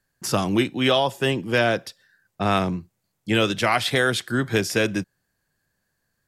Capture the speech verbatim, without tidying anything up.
song. We we all think that, um, you know, the Josh Harris group has said that